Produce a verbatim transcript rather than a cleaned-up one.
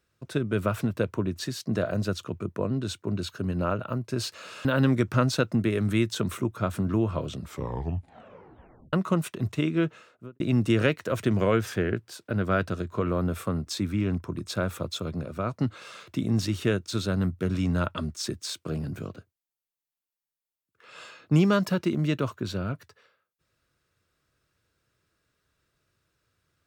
bewaffneter Polizisten der Einsatzgruppe Bonn des Bundeskriminalamtes in einem gepanzerten B M W zum Flughafen Lohausen fahren. Ankunft in Tegel würde ihn direkt auf dem Rollfeld eine weitere Kolonne von zivilen Polizeifahrzeugen erwarten, die ihn sicher zu seinem Berliner Amtssitz bringen würde. Niemand hatte ihm jedoch gesagt,